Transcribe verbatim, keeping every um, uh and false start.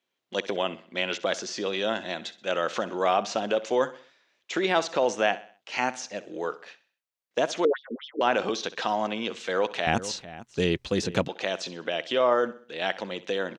like the one managed by Cecilia and that our friend Rob signed up for, Treehouse calls that cats at work. That's where you apply to host a colony of feral cats. Feral cats. They place a couple cats in your backyard, they acclimate there and